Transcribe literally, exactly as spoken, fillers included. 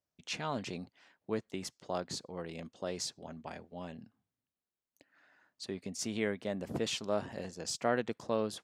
challenging with these plugs already in place one by one. So you can see here again the fistula has started to close